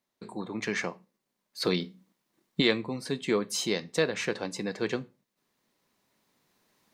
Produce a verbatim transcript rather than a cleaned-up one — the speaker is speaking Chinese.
股东之手，所以易人公司具有潜在的社团性的特征。